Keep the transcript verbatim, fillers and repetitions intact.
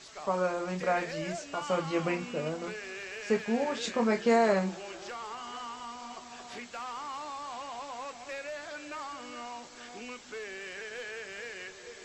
Pra lembrar disso, passar o dia brincando. Você curte? Como é que é?